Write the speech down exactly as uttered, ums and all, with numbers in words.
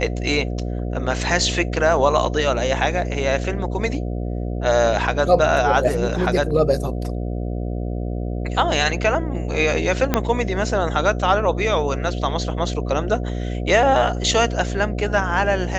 ايه، ما فيهاش فكره ولا قضيه ولا اي حاجه، هي فيلم كوميدي. آه حاجات هبط بقى والله، افلام عاد الكوميديا حاجات. كلها بقت هابطه. اه يعني كلام، يا يا فيلم كوميدي مثلا حاجات علي ربيع والناس بتاع مسرح مصر والكلام ده، يا شويه افلام كده على